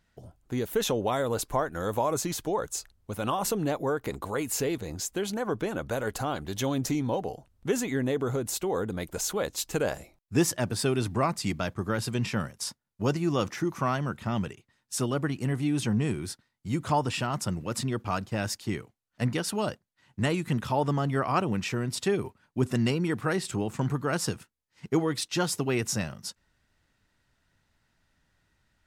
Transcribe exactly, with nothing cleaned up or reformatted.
the official wireless partner of Odyssey Sports. With an awesome network and great savings, there's never been a better time to join T-Mobile. Visit your neighborhood store to make the switch today. This episode is brought to you by Progressive Insurance. Whether you love true crime or comedy, celebrity interviews or news, you call the shots on what's in your podcast queue. And guess what? Now you can call them on your auto insurance too, with the Name Your Price tool from Progressive. It works just the way it sounds.